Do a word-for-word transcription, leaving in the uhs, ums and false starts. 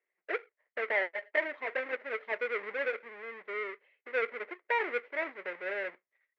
내가 어떤 과정을 통해 가족의 위로를 받는지 이걸 되게 색다르게 풀어주거든.